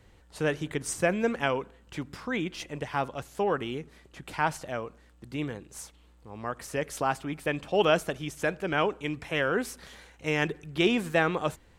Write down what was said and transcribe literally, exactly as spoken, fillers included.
so that he could send them out to preach and to have authority to cast out the demons. Well, Mark six last week then told us that he sent them out in pairs and gave them authority